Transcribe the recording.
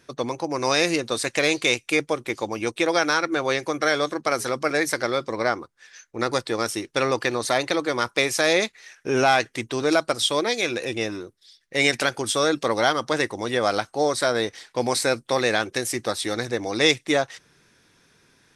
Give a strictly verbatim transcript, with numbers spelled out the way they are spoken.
lo toman como no es y entonces creen que es que porque como yo quiero ganar, me voy a encontrar el otro para hacerlo perder y sacarlo del programa. Una cuestión así. Pero lo que no saben que lo que más pesa es la actitud de la persona en el, en el, en el transcurso del programa, pues de cómo llevar las cosas, de cómo ser tolerante en situaciones de molestia.